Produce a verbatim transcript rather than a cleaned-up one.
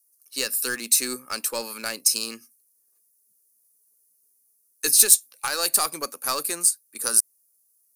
He had thirty-two on twelve of nineteen. It's just, I like talking about the Pelicans because